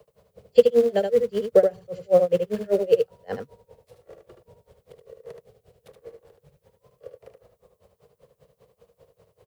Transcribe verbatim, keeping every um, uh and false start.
taking another deep breath before making her way up them.